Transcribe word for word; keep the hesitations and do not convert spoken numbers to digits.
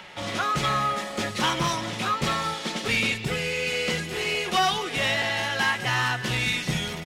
Come on, come on, come on, please please me, oh yeah, like I please you.